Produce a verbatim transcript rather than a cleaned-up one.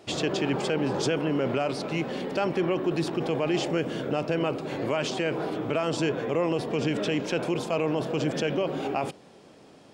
Czyli przemysł drzewny, meblarski. W tamtym roku dyskutowaliśmy na temat właśnie branży rolno-spożywczej, przetwórstwa rolno-spożywczego, a w